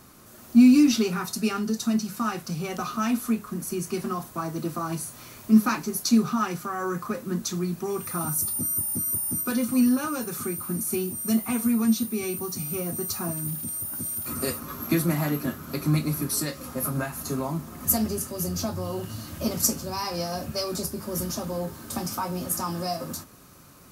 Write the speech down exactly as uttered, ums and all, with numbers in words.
You usually have to be under twenty-five to hear the high frequencies given off by the device. In fact, it's too high for our equipment to rebroadcast. But if we lower the frequency, then everyone should be able to hear the tone. It gives me a headache and it can make me feel sick if I'm there for too long. Somebody's causing trouble in a particular area, they will just be causing trouble twenty-five metres down the road.